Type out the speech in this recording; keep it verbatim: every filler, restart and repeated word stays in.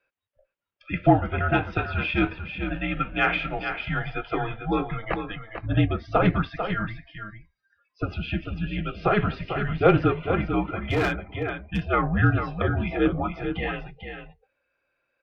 A form of internet censorship in the name of national security that's only doing everything in the name of cybersecurity. Censorship in the name of cybersecurity. That is up for vote again. Again is now reared its ugly head once again.